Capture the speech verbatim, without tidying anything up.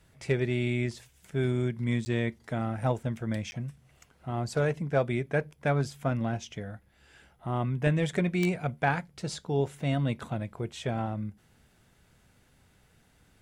activities, food, music, uh, health information. Uh, so I think that'll be that. That was fun last year. Um, then there's going to be a back to school family clinic, which um,